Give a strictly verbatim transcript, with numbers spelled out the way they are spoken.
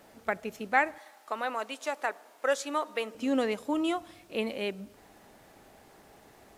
participar, como hemos dicho, hasta el próximo veintiuno de junio en, eh,